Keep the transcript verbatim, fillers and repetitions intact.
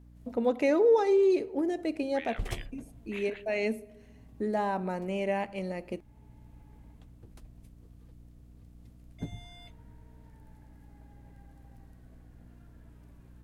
Como que hubo ahí una pequeña Muy bien, muy bien. parálisis y esa es la manera en la que